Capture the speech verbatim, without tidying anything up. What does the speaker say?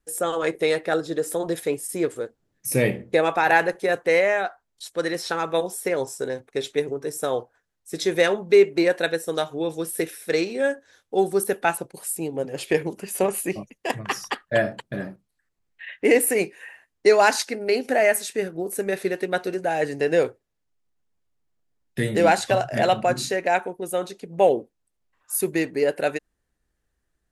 aí tem aquela direção defensiva, Sei. que é uma parada que até poderia se chamar bom senso, né? Porque as perguntas são: se tiver um bebê atravessando a rua, você freia ou você passa por cima, né? As perguntas são assim. Nossa. É, é. E assim, eu acho que nem para essas perguntas a minha filha tem maturidade, entendeu? Eu Entendi. acho que ela, ela pode chegar à conclusão de que, bom, se o bebê atravessar